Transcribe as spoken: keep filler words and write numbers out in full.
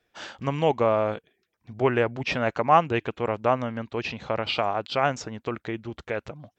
намного более обученная команда, и которая в данный момент очень хороша. А Giants, они только идут к этому.